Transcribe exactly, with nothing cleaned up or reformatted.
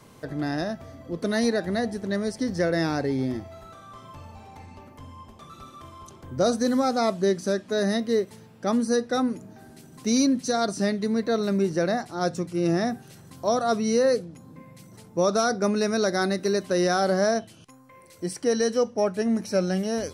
रखना है, उतना ही रखना है जितने में इसकी जड़ें आ रही हैं। दस दिन बाद आप देख सकते हैं कि कम से कम तीन चार सेंटीमीटर लंबी जड़ें आ चुकी हैं और अब ये पौधा गमले में लगाने के लिए तैयार है। इसके लिए जो पॉटिंग मिक्सर लेंगे